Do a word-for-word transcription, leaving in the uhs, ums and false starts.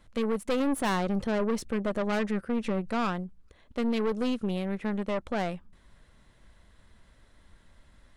They would stay inside until I whispered that the larger creature had gone. Then they would leave me and return to their play.